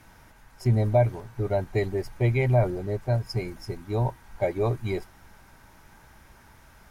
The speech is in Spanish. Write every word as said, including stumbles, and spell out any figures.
Sin embargo, durante el despegue la avioneta se incendió, cayó y explotó.